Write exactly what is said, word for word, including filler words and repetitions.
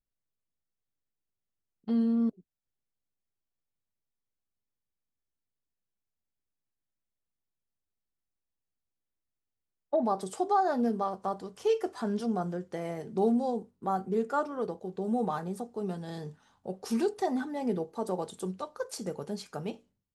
음, 어, 맞아. 초반에는 막 나도 케이크 반죽 만들 때 너무 막 밀가루를 넣고 너무 많이 섞으면은 어, 글루텐 함량이 높아져가지고 좀 떡같이 되거든, 식감이?